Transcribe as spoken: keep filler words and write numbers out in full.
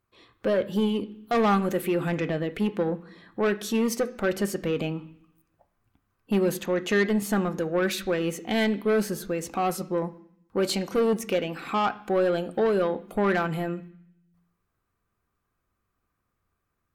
but he, along with a few hundred other people, were accused of participating. He was tortured in some of the worst ways and grossest ways possible, which includes getting hot boiling oil poured on him.